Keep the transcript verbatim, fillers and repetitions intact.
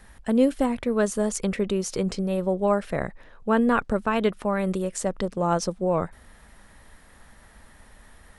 A new factor was thus introduced into naval warfare, one not provided for in the accepted laws of war.